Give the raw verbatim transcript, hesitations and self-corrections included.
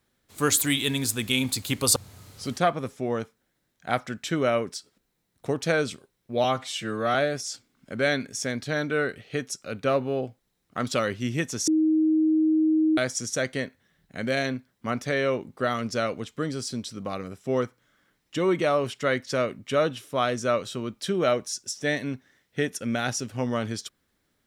first three innings of the game to keep us. So top of the fourth, after two outs, Cortez walks Urias, and then Santander hits a double. I'm sorry, he hits a last to second, and then Monteo grounds out, which brings us into the bottom of the fourth. Joey Gallo strikes out, Judge flies out, so with two outs, Stanton hits a massive home run. His